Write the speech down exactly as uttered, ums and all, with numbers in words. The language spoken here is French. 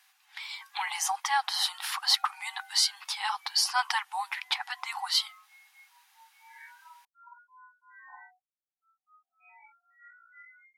On les enterre dans une fosse commune au cimetière de Saint-Alban du Cap des Rosiers.